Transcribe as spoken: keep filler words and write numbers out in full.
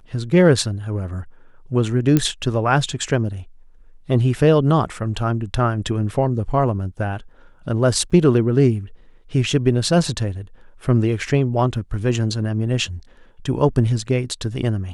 His garrison, however, was reduced to the last extremity, and he failed not from time to time to inform the Parliament that, unless speedily relieved, he should be necessitated, from the extreme want of provisions and ammunition, to open his gates to the enemy.